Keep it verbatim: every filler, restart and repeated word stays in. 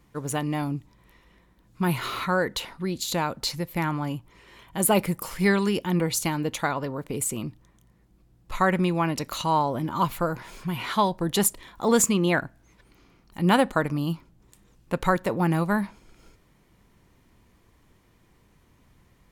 was unknown. My heart reached out to the family as I could clearly understand the trial they were facing. Part of me wanted to call and offer my help or just a listening ear. Another part of me, the part that won over,